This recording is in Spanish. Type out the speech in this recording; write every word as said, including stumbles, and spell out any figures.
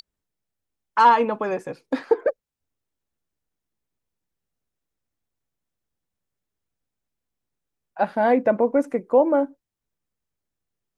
Ay, no puede ser. Ajá, y tampoco es que coma.